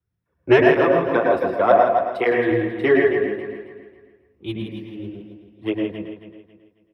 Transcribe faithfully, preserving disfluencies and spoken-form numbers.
Next up, we've got the Scott Terrier Terrier.